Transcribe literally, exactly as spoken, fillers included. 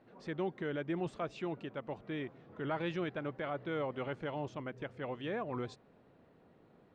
C'est donc la démonstration qui est apportée que la région est un opérateur de référence en matière ferroviaire. On le